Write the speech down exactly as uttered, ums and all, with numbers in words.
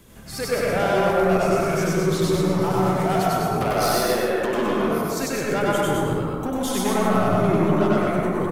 Secretário da Assistência Castro, Secretário, como o senhor